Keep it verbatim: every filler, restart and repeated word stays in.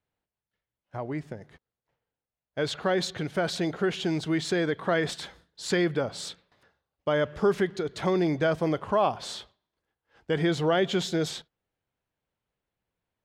how we think. As Christ-confessing Christians, we say that Christ saved us by a perfect atoning death on the cross, that his righteousness